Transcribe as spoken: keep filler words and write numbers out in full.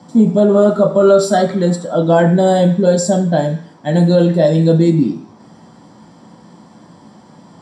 People were a couple of cyclists, a gardener employed sometime, and a girl carrying a baby.